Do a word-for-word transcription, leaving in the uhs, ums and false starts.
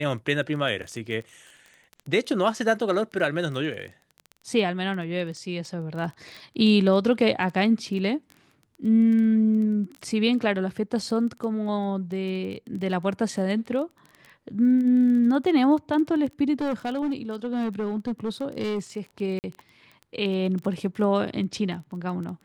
en plena primavera, así que de hecho no hace tanto calor, pero al menos no llueve. Sí, al menos no llueve, sí, eso es verdad. Y lo otro que acá en Chile, mmm, si bien, claro, las fiestas son como de, de la puerta hacia adentro, mmm, no tenemos tanto el espíritu de Halloween. Y lo otro que me pregunto incluso es si es que, en, por ejemplo, en China, pongámonos,